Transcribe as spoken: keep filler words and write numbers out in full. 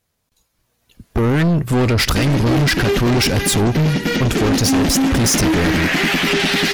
Byrne wurde streng römisch-katholisch erzogen und wollte selbst Priester werden.